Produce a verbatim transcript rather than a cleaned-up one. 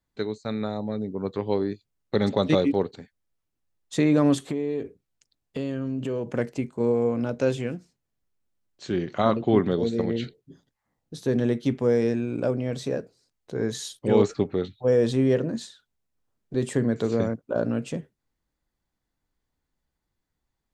te gustan nada más ningún otro hobby, pero en cuanto a Sí, deporte. sí, digamos que em, yo practico natación Sí, en ah, el cool, me equipo gusta mucho. de, estoy en el equipo de la universidad, entonces Oh, yo súper, jueves y viernes, de hecho hoy me toca sí. en la noche,